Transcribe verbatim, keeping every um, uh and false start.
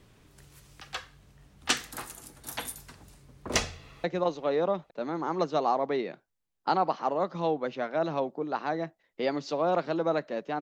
كده صغيره تمام، عامله زي العربيه. انا بحركها وبشغلها وكل حاجه. هي مش صغيره، خلي بالك، كانت يعني